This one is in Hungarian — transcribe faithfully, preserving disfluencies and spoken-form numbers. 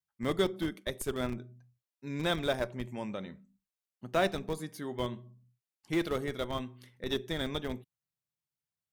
mögöttük egyszerűen nem lehet mit mondani. A Titan pozícióban hétről hétre van egy-egy tényleg nagyon